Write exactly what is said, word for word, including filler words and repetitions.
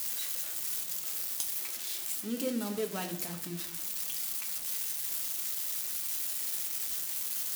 Ningkin naube gwali takum.